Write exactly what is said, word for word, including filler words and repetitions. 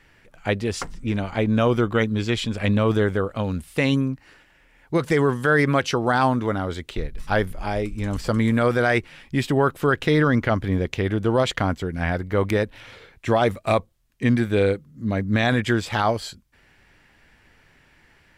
I just, you know, I know they're great musicians. I know they're their own thing. Look, they were very much around when I was a kid. I've, I, you know, some of you know that I used to work for a catering company that catered the Rush concert, and I had to go get, drive up into the my manager's house.